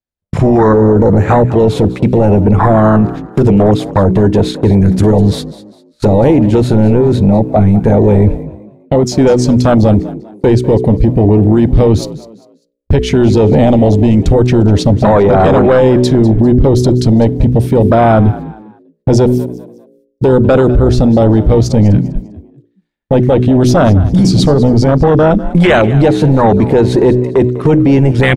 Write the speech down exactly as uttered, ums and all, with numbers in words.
poor or helpless or people that have been harmed. For the most part, they're just getting their thrills. So, hey, did you listen to the news? Nope, I ain't that way. I would see that sometimes on Facebook when people would repost pictures of animals being tortured or something. Oh, yeah. Like in a way to repost it to make people feel bad, as if they're a better person by reposting it. Like like you were saying, it's a sort of an example of that? Yeah, yes and no, because it, it could be an example.